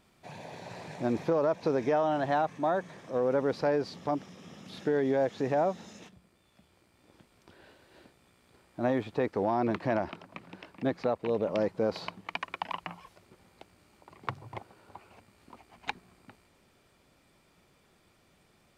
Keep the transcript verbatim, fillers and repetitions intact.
and fill it up to the gallon and a half mark, or whatever size pump sprayer you actually have. And I usually take the wand and kind of mix up a little bit like this.